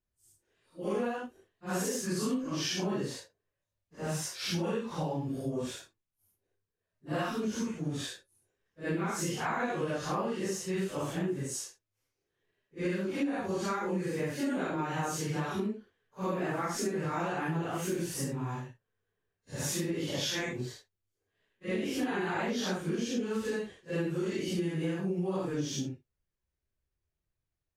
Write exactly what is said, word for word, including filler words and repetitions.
Oder was ist gesund und schmollt? Das Schmollkornbrot. Lachen tut gut. Wenn Max sich ärgert oder traurig ist, hilft oft ein Witz. Während Kinder pro Tag ungefähr vierhundert Mal herzlich lachen, kommen Erwachsene gerade einmal auf fünfzehn Mal. Das finde ich erschreckend. Wenn ich mir eine Eigenschaft wünschen dürfte, dann würde ich mir mehr Humor wünschen.